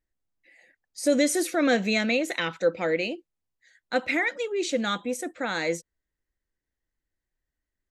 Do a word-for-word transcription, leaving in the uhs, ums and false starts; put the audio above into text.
So this is from a V M As after party. Apparently, we should not be surprised